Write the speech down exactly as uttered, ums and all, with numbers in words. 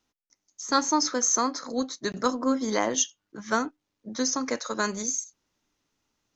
cinq cent soixante route de Borgo Village, vingt, deux cent quatre-vingt-dix,